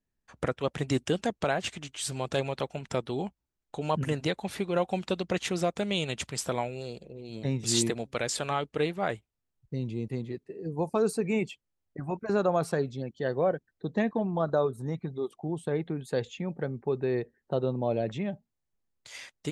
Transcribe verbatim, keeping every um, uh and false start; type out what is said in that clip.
para tu aprender tanto a prática de desmontar e montar o computador, como Hum, aprender a configurar o computador para te usar também, né? Tipo, instalar um, um Entendi, sistema operacional e por aí vai. entendi, entendi. Eu vou fazer o seguinte, eu vou precisar dar uma saidinha aqui agora. Tu tem como mandar os links dos cursos aí, tudo certinho, para me poder estar dando uma olhadinha?